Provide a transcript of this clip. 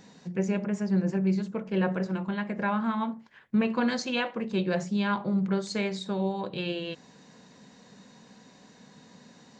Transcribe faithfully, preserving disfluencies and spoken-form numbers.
especie de prestación de servicios porque la persona con la que trabajaba me conocía porque yo hacía un proceso eh,